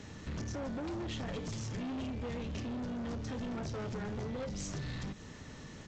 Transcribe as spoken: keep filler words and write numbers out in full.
So Banana Shot, it's really very creamy, no tugging whatsoever on the lips.